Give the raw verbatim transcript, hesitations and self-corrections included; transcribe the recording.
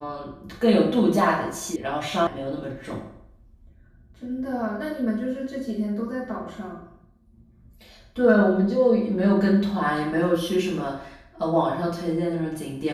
嗯，更有度假的气，然后伤没有那么重。真的？那你们就是这几天都在岛上？对，我们就没有跟团，也没有去什么呃网上推荐那种景点，